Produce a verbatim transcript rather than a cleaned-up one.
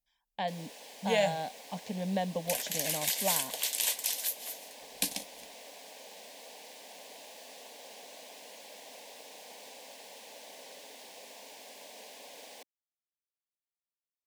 And uh, yeah. I can remember watching it in our flat.